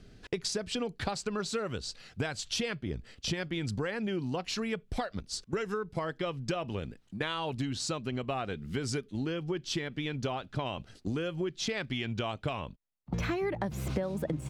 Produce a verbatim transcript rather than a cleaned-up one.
Exceptional customer service. That's Champion. Champion's brand new luxury apartments. River Park of Dublin. Now do something about it. Visit live with champion dot com. live with champion dot com. Tired of spills and